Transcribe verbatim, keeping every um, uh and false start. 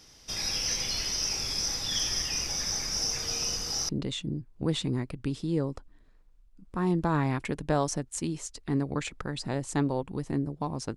Condition, wishing I could be healed. By and by, after the bells had ceased and the worshippers had assembled within the walls of